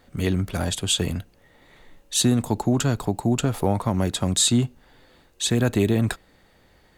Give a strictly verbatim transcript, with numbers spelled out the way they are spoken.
mellem Pleistocæn. Siden Krokota Krokota forekommer i Tongtse, sætter dette en